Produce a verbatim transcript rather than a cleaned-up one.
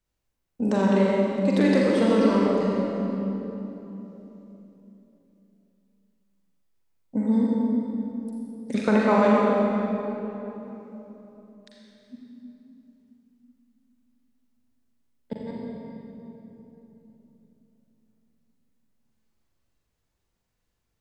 Dale. ¿Qué estuviste escuchando últimamente? Ujú. El conejo bueno. Ujú.